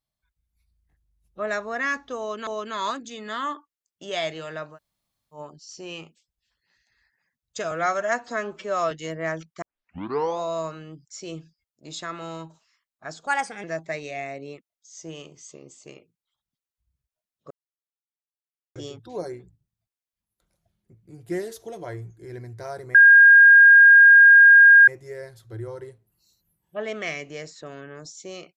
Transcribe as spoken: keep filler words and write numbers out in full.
Ho lavorato, no, no, oggi no, ieri ho lavorato, sì, cioè ho lavorato anche oggi in realtà, però mm, sì, diciamo, a scuola sono andata ieri, sì, sì, sì, così. Tu hai... In che scuola vai? Elementari, medie, superiori? Alle medie sono, sì,